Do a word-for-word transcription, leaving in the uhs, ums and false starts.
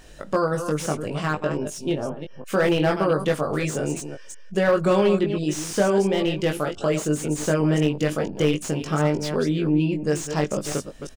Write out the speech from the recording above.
birth or something happens, you know, for any number of different reasons, there are going to be so many different places and so many different dates and times where you need this type of su-